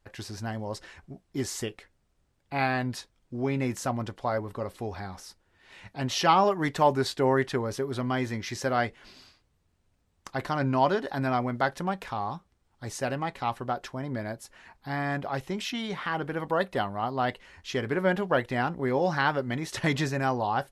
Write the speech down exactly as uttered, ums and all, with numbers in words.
actress's name was, is sick. And we need someone to play. We've got a full house. And Charlotte retold this story to us. It was amazing. She said, I, I kind of nodded, and then I went back to my car. I sat in my car for about twenty minutes, and I think she had a bit of a breakdown, right? Like, she had a bit of a mental breakdown. We all have at many stages in our life.